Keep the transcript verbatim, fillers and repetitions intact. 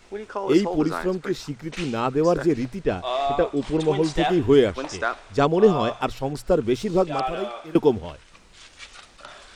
এই পরিশ্রমকে স্বীকৃতি না দেওয়ার যে রীতিটা, এটা উপর মহল থেকেই হয়ে আসছে, যা মনে হয় আর সংস্থার বেশিরভাগ মাথায় এরকম হয়।